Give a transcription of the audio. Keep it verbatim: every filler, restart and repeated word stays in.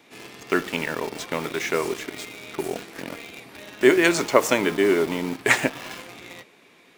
thirteen-year-olds going to the show, which is cool. You know. It, it was a tough thing to do. I mean,